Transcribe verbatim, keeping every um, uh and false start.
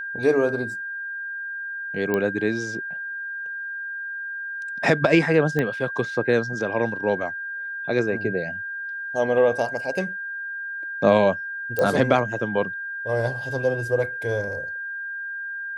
غير ولاد رزق. غير ولاد رزق. احب اي حاجه مثلا يبقى فيها قصه كده، مثلا زي الهرم الرابع، حاجه زي كده يعني. ها مرة بتاع احمد حاتم. اه انت انا بحب اصلا. احمد حاتم برضه. اه يعني احمد حاتم ده بالنسبه لك آه،